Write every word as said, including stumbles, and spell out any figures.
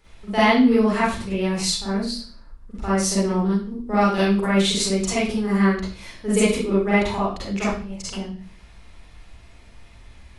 Then we will have to be, I suppose, replied Sir Norman, rather ungraciously taking the hand as if it were red hot and dropping it again.